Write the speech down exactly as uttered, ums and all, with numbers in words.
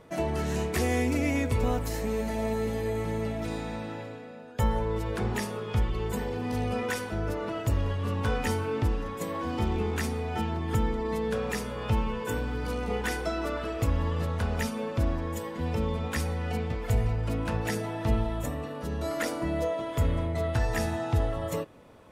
এই পথে